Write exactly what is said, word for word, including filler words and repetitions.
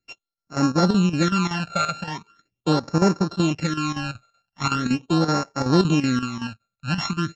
Um, whether you run a nonprofit or a political campaign um, or a labor union, you should be